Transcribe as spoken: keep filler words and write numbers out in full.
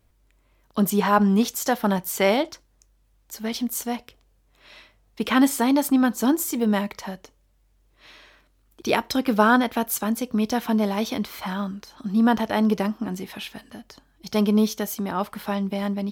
Und Sie haben nichts davon erzählt? Zu welchem Zweck? Wie kann es sein, dass niemand sonst sie bemerkt hat? Die Abdrücke waren etwa zwanzig Meter von der Leiche entfernt und niemand hat einen Gedanken an sie verschwendet. Ich denke nicht, dass sie mir aufgefallen wären, wenn ich